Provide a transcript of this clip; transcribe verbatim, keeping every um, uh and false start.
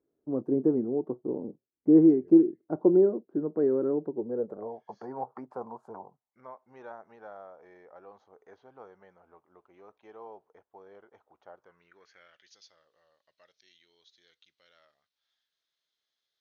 como treinta minutos. Pero... ¿Quieres ir? ¿Quieres? ¿Has comido? Si no, para llevar algo para comer entre o pedimos pizza, no sé. O... No, mira, mira, eh, Alonso, eso es lo de menos. Lo, lo que yo quiero es poder escucharte, amigo. O sea, risas a- a- aparte, yo estoy aquí para,